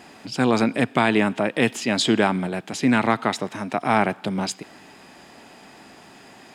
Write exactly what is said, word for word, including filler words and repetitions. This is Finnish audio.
sellaisen epäilijän tai etsijän sydämelle, että sinä rakastat häntä äärettömästi.